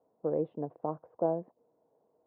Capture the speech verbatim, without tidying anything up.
expiration of foxglove,